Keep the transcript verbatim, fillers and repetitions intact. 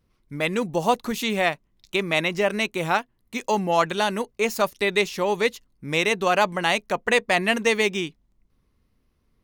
ਮੈਨੂੰ ਬਹੁਤ ਖੁਸ਼ੀ ਹੈ ਕਿ ਮੈਨੇਜਰ ਨੇ ਕਿਹਾ ਕਿ ਉਹ ਮਾਡਲਾਂ ਨੂੰ ਇਸ ਹਫ਼ਤੇ ਦੇ ਸ਼ੋਅ ਵਿੱਚ ਮੇਰੇ ਦੁਆਰਾ ਬਣਾਏ ਕੱਪੜੇ ਪਹਿਨਣ ਦੇਵੇਗੀ।